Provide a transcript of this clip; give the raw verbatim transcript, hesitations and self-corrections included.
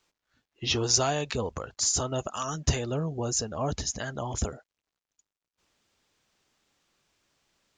Josiah Gilbert, son of Ann Taylor, was an artist and author.